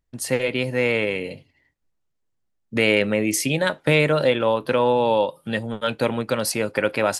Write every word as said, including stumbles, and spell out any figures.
series de, de medicina, pero el otro no es un actor muy conocido, creo que va a